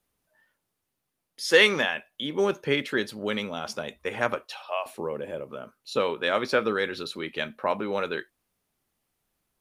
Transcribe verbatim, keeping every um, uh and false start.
saying that, even with Patriots winning last night, they have a tough road ahead of them. So they obviously have the Raiders this weekend, probably one of their